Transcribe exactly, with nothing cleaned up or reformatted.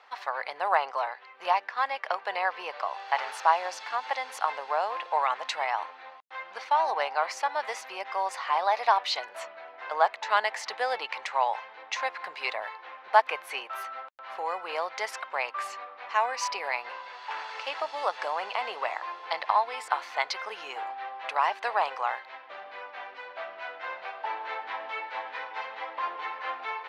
Offer in the Wrangler, the iconic open-air vehicle that inspires confidence on the road or on the trail. The following are some of this vehicle's highlighted options: electronic stability control, trip computer, bucket seats, four-wheel disc brakes, power steering. Capable of going anywhere and always authentically you. Drive the Wrangler.